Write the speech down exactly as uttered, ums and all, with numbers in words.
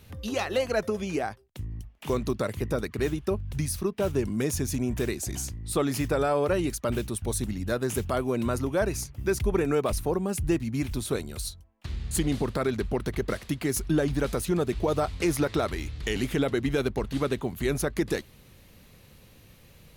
y alegra tu día. Con tu tarjeta de crédito, disfruta de meses sin intereses. Solicítala ahora y expande tus posibilidades de pago en más lugares. Descubre nuevas formas de vivir tus sueños. Sin importar el deporte que practiques, la hidratación adecuada es la clave. Elige la bebida deportiva de confianza que te